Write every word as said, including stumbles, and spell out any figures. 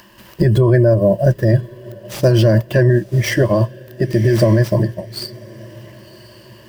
Et dorénavant à terre, Saja, Camus et Shura étaient désormais sans défense.